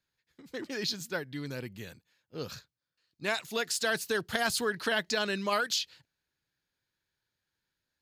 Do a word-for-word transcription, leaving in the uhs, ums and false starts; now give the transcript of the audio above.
Maybe they should start doing that again. Ugh. Netflix starts their password crackdown in March.